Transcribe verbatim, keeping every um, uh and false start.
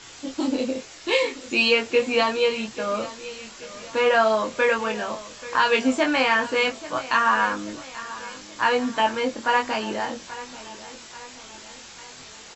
Sí, es que sí da miedito. Pero, pero bueno, a ver si se me hace a, aventarme este paracaídas.